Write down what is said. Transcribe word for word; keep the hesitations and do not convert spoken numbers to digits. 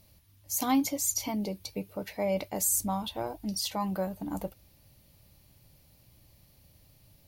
Scientists tended to be portrayed as smarter and stronger than other people.